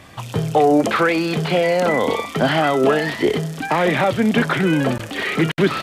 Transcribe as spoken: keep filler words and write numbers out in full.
Oh, pray tell, how was it? I haven't a clue. It was